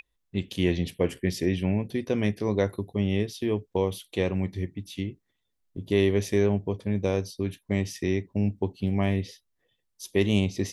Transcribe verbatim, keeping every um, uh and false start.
e que a gente pode conhecer junto, e também tem lugar que eu conheço e eu posso, quero muito repetir, e que aí vai ser uma oportunidade sua de conhecer com um pouquinho mais experiência,